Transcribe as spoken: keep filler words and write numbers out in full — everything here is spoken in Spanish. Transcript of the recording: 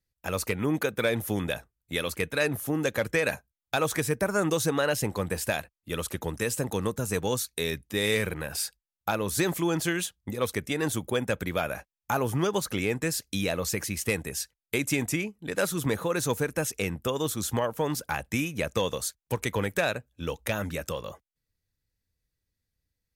a los que nunca traen funda, y a los que traen funda cartera, a los que se tardan dos semanas en contestar, y a los que contestan con notas de voz eternas, a los influencers y a los que tienen su cuenta privada, a los nuevos clientes y a los existentes. A T and T le da sus mejores ofertas en todos sus smartphones a ti y a todos, porque conectar lo cambia todo.